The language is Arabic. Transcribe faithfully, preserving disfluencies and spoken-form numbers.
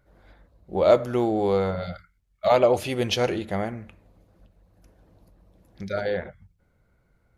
وقبله اه آه، لا، وفي بن شرقي كمان. ده يعني